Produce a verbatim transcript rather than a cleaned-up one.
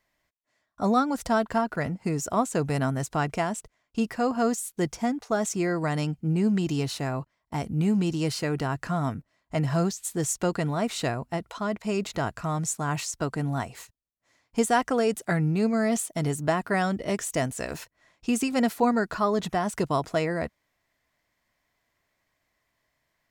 Along with Todd Cochran, who's also been on this podcast, he co-hosts the ten-plus year running New Media Show at new media show dot com and hosts the Spoken Life Show at podpage dot com slash spoken life. His accolades are numerous and his background extensive. He's even a former college basketball player at